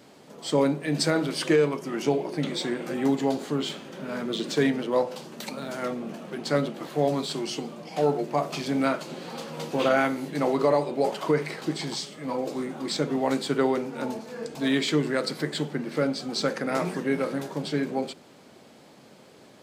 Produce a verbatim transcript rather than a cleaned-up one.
So in, in terms of scale of the result, I think it's a, a huge one for us um, as a team as well. Um, in terms of performance, there was some horrible patches in there, but um, you know, we got out the blocks quick, which is, you know, what we, we said we wanted to do, and, and the issues we had to fix up in defence in the second half we did. I think we conceded once.